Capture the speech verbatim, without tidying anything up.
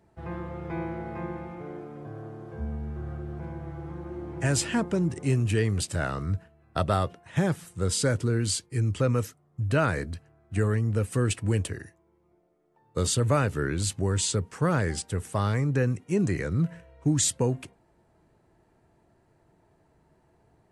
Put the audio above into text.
As happened in Jamestown, about half the settlers in Plymouth died during the first winter. The survivors were surprised to find an Indian who spoke